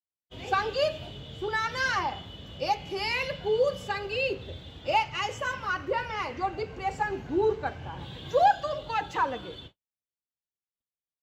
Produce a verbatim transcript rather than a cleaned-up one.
संगीत सुनाना है, एक खेल कूद संगीत एक ऐसा माध्यम है जो डिप्रेशन दूर करता है, जो तुमको अच्छा लगे।